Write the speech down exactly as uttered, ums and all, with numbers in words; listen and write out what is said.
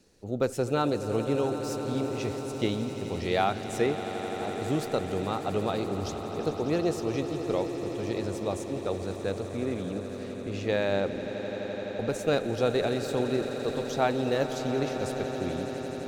vůbec seznámit s rodinou s tím, že chtějí, nebo že já chci zůstat doma a doma i umřít. Je to poměrně složitý krok, protože i ze vlastní kauze v této chvíli vím, že obecné úřady ani soudy toto přání nepříliš respektují.